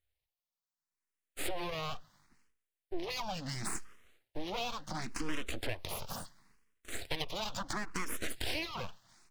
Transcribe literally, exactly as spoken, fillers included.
for uh, really these radically political purposes. And the political purpose is pure